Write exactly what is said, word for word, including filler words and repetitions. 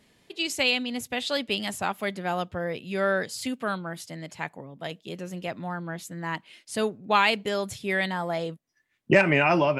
Did you say, I mean, especially being a software developer, you're super immersed in the tech world. Like it doesn't get more immersed than that. So why build here in L A? Yeah, I mean, I love